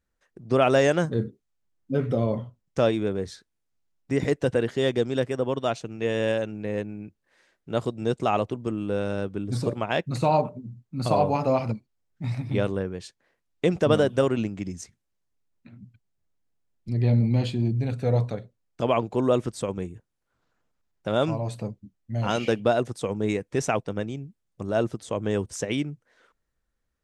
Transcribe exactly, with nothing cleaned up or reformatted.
الدور عليا انا. اب- ابدأ اه. طيب يا باشا، دي حتة تاريخية جميلة كده برضه عشان ن... ن... ناخد نطلع على طول بال... بالسكور نص- معاك. نصعب نصعب اه، واحدة واحدة. يلا يا باشا. امتى بدأ يلا. الدوري الانجليزي؟ جامد ماشي، اديني اختيارات طيب. طبعا كله ألف وتسعمية. تمام. خلاص طب عندك ماشي. بقى ألف وتسعمية وتسعة وتمانين ولا ألف وتسعمية وتسعين